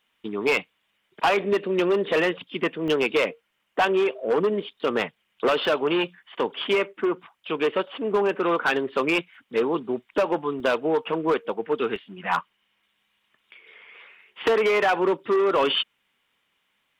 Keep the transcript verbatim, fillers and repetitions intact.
인용해 바이든 대통령은 젤렌스키 대통령에게 땅이 오는 시점에 러시아군이 수도 키예프 북쪽에서 침공에 들어올 가능성이 매우 높다고 본다고 경고했다고 보도했습니다. 세르게이 라브로프 러시아